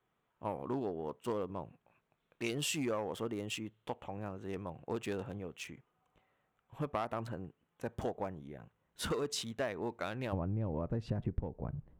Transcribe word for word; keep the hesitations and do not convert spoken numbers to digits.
哦，如果我做了梦，连续哦，我说连续都同样的这些梦，我会觉得很有趣，我会把它当成在破关一样，所以我会期待我赶快尿完尿，我要再下去破关。